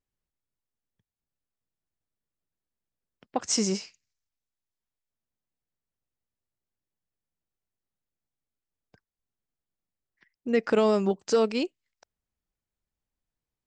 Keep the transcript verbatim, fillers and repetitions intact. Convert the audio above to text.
빡치지. 근데 그러면 목적이